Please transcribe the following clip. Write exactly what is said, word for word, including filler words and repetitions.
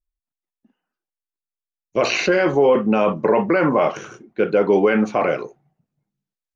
Falle fod 'na broblem fach gydag Owen Farrell.